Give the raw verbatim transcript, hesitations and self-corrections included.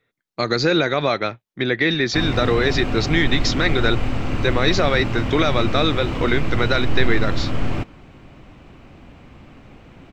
Aga selle kavaga, mille Kelly Sildaru esitas nüüd X-mängudel, tema isa väitel tuleval talvel olümpiamedalit ei võidaks.